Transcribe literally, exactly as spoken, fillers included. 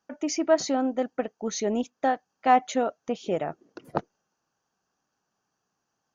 participación del percusionista Cacho Tejera.